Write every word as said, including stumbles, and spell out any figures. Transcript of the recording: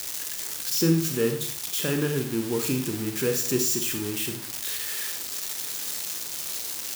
Since then, China has been working to redress this situation.